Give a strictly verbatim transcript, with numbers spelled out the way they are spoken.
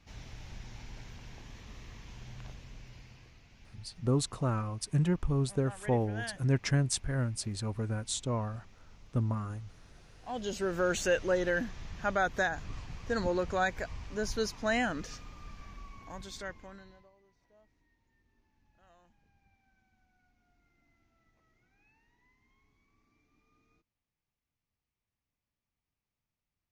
Those clouds interpose their folds and their transparencies over that star, the mine. I'll just reverse it later. How about that? Then it will look like this was planned. I'll just start pointing at all this stuff. Uh-oh.